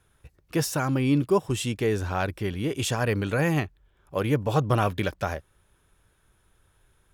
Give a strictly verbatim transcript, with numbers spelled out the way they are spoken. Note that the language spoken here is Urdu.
کہ سامعین کو خوشی کے اظہار کے لیے اشارے مل رہے ہیں اور یہ بہت بناوٹی لگتا ہے۔